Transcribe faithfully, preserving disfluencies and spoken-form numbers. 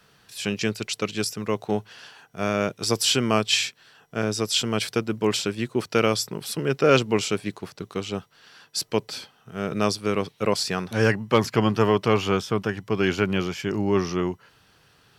w tysiąc dziewięćset czterdziestym roku zatrzymać, zatrzymać wtedy bolszewików, teraz no w sumie też bolszewików, tylko że spod nazwy Rosjan. A jakby pan skomentował to, że są takie podejrzenia, że się ułożył